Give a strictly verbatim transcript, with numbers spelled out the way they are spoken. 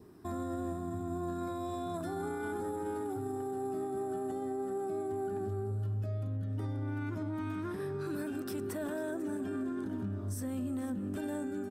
Man ketaman Zaynab bilan